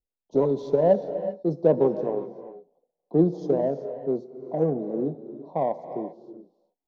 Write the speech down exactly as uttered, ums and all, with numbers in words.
Joy's share is double joy. Grief's share is only half grief.